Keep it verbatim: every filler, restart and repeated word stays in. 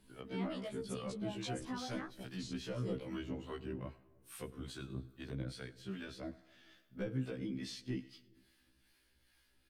Og det er mange flere, og det synes jeg er interessant, fordi hvis jeg havde været kommunikationsrådgiver for politiet i den her sag, så ville jeg have sagt, hvad vil der egentlig ske,